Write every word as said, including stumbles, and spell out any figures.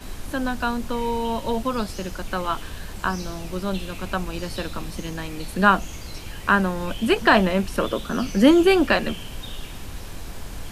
そのアカウントをフォローしてる方はあのご存知の方もいらっしゃるかもしれないんですが、あの前回のエピソードかな前々回の